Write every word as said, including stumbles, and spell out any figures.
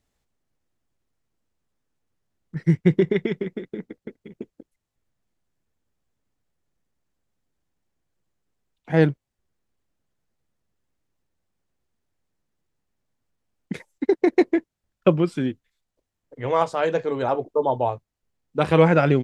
حلو. طب بص دي. جماعة صعيدة كانوا بيلعبوا كورة مع بعض. دخل واحد عليهم.